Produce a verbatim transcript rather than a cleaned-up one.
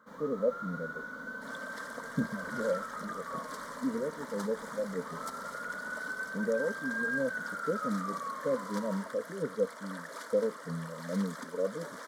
который вообще не работает. Да, и вряд ли когда-то работает. Ну давайте вернемся к этому, вот как бы нам не хотелось даже в коротком моменте работать.